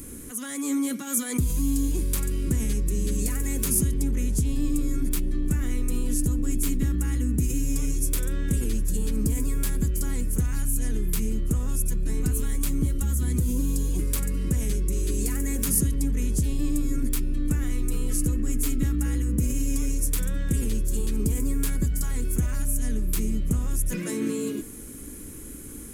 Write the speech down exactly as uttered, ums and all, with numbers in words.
Позвони мне, позвони, бэйби, я найду сотню причин. Пойми, чтобы тебя полюбить. Прикинь, мне не надо твоих фраз о любви, просто пойми. Позвони мне, позвони, бэйби, я найду сотню причин. Пойми, чтобы тебя полюбить. Прикинь, мне не надо твоих фраз о любви, просто пойми.